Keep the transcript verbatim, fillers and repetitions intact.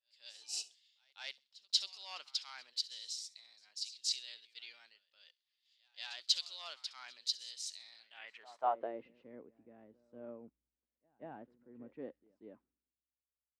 because I took a lot of time into this, and as you can see there, the video ended, but yeah, I took a lot of time into this, and I just thought that I should share it with you guys, so yeah, that's pretty much it. See ya.